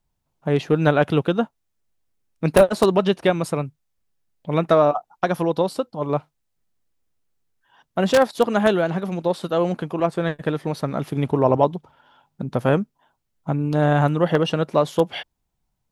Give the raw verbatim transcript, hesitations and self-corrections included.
هيشوي لنا الاكل وكده. انت اصلا البادجت كام مثلا؟ ولا انت حاجه في المتوسط ولا؟ انا شايف سخنه حلو يعني، حاجه في المتوسط قوي، ممكن كل واحد فينا يكلف له مثلا ألف جنيه كله على بعضه. انت فاهم. هن... هنروح يا باشا، نطلع الصبح.